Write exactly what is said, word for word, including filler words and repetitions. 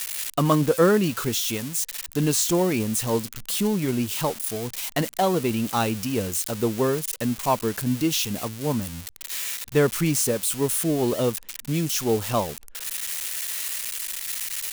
Among the early Christians, the Nestorians held peculiarly helpful and elevating ideas of the worth and proper condition of woman. Their precepts were full of mutual help,